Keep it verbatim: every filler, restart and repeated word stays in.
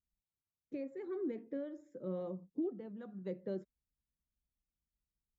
कैसे हम vectors who developed vectors